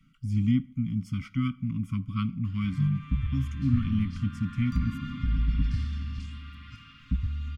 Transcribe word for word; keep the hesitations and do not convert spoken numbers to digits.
Sie lebten in zerstörten und verbrannten Häusern, oft ohne Elektrizität und